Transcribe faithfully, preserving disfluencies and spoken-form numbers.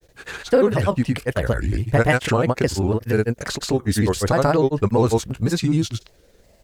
So to help you get clarity, Pat Schreck is an excellent resource titled The Most Misused